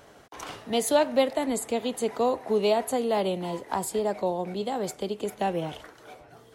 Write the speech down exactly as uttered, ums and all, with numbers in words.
Mezuak bertan eskegitzeko kudeatzailearen hasierako gonbida besterik ez da behar.